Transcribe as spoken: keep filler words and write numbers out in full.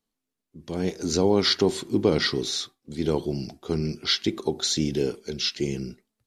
Bei Sauerstoffüberschuss wiederum können Stickoxide entstehen.